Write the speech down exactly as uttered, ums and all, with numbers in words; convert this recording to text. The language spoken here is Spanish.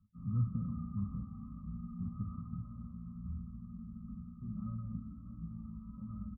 No sé, no sé. Sí, ahora, ojalá.